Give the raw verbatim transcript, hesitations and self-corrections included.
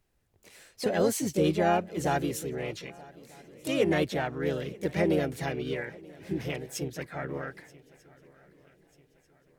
So Ellis's day job is obviously ranching. Day and night job, really, depending on the time of year. Man, it seems like hard work.